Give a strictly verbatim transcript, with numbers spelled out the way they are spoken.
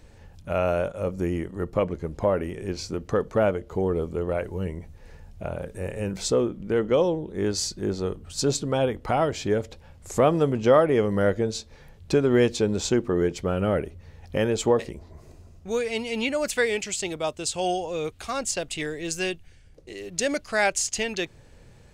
uh, of the Republican Party. It's the pr private court of the right wing. Uh, and so their goal is, is a systematic power shift from the majority of Americans to the rich and the super rich minority. And it's working. Well, and, and you know what's very interesting about this whole uh, concept here is that uh, Democrats tend to